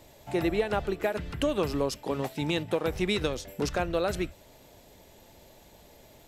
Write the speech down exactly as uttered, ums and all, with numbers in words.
que debían aplicar todos los conocimientos recibidos, buscando las victorias